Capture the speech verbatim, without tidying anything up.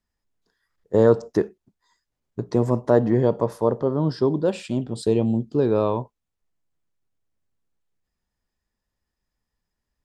É, eu, te- eu tenho vontade de viajar pra fora pra ver um jogo da Champions, seria muito legal.